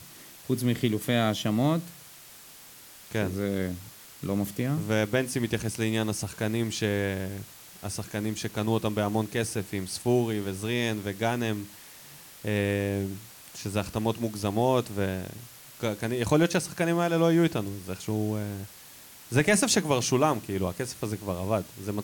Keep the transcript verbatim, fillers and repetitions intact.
חוץ מחילופי האשמות, כן. זה לא מפתיע. ובנצי מתייחס לעניין השחקנים, ש... השחקנים שקנו אותם בהמון כסף, עם ספורי וזריאן וגאנם, שזה החתמות מוגזמות, ויכול להיות שהשחקנים האלה לא יהיו איתנו, זה איכשהו... זה כסף שכבר שולם, כאילו, הכסף הזה כבר עבד. זה